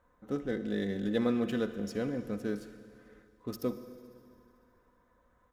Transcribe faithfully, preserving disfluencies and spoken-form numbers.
Entonces le, le- le llaman mucho la atención, entonces justo